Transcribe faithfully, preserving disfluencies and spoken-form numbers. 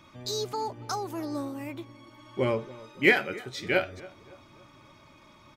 Evil overlord. Well, yeah, that's what she does.